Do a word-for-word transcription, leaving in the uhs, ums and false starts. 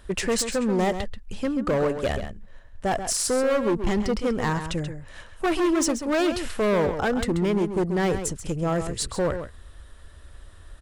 Sir Tristram let him go again, that sore repented him after, for he was a great foe unto many good knights of King Arthur's court.